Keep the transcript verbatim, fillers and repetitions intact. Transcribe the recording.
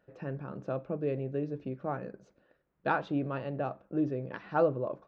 ten pounds, so I'll probably only lose a few clients. But actually, you might end up losing a hell of a lot of